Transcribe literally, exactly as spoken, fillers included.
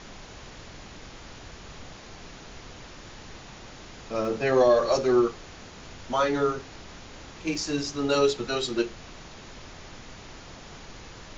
Uh, there are other minor cases than those, but those are the